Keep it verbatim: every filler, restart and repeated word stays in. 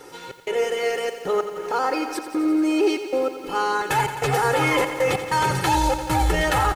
थारी चुन्नी को फाड़ा यारी